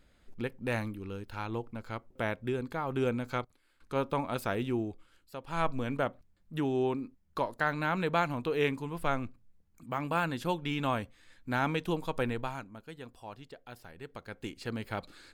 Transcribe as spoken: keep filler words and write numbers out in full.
เล็กแดงอยู่เลยทารกนะครับแปดเดือนเก้าเดือนนะครับก็ต้องอาศัยอยู่สภาพเหมือนแบบอยู่เกาะกลางน้ำในบ้านของตัวเองคุณผู้ฟังบางบ้านเนี่ยโชคดีหน่อยน้ำไม่ท่วมเข้าไปในบ้านมันก็ยังพอที่จะอาศัยได้ปกติใช่ไหมครับ